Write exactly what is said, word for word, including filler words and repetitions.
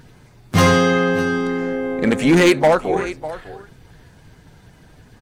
And if you hate Barkworth,